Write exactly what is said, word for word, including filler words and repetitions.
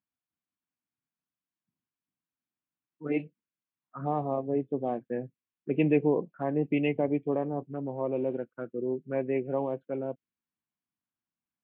वो एक, हाँ हाँ वही तो बात है। लेकिन देखो खाने पीने का भी थोड़ा ना अपना माहौल अलग रखा करो, मैं देख रहा हूँ आजकल आप।